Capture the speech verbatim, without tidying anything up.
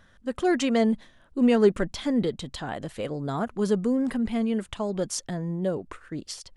The clergyman, who merely pretended to tie the fatal knot, was a boon companion of Talbot's and no priest.